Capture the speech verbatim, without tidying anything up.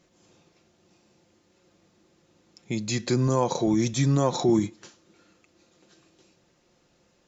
иди ты нахуй иди нахуй